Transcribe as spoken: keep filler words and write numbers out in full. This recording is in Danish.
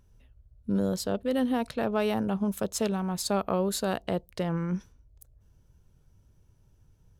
møder så op ved den her clairvoyant, og hun fortæller mig så også, at øhm,